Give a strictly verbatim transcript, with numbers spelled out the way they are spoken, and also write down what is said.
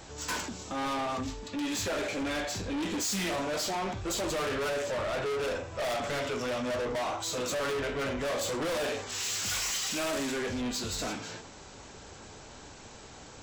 Um, and you just got to connect, and you can see on this one, this one's already ready for it. I did it uh, preemptively on the other box, so it's already good and go. So really, none of these are getting used this time.